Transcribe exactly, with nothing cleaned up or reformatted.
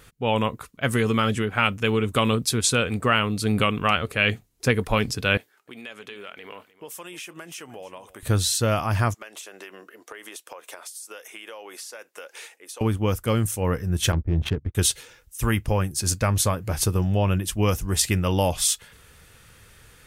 Warnock, every other manager we've had, they would have gone up to a certain grounds and gone, right, okay, take a point today. We never do that anymore. Well, funny you should mention Warnock, because uh, I have mentioned in, in previous podcasts that he'd always said that it's always worth going for it in the Championship, because three points is a damn sight better than one, and it's worth risking the loss.